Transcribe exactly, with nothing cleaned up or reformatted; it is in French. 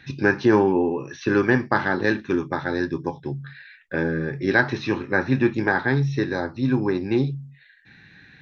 Tu te maintiens au... C'est le même parallèle que le parallèle de Porto. Euh, et là, tu es sur la ville de Guimarães, c'est la ville où est né